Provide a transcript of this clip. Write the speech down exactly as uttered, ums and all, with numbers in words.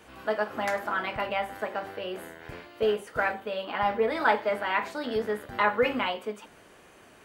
like a Clarisonic, I guess. It's like a face face scrub thing, and I really like this. I actually use this every night to take